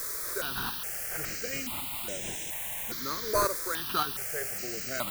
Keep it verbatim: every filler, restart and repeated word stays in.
The same said that not a lot of franchises are capable of having